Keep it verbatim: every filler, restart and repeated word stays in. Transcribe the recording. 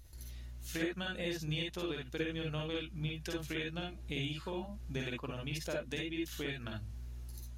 Friedman es nieto del premio Nobel Milton Friedman e hijo del economista David Friedman.